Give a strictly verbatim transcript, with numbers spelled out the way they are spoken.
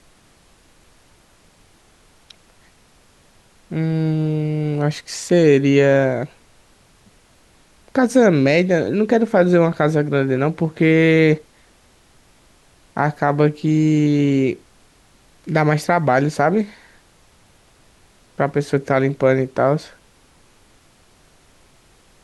Hum, acho que seria casa média. Eu não quero fazer uma casa grande, não, porque acaba que dá mais trabalho, sabe? Pra pessoa que tá limpando e tal.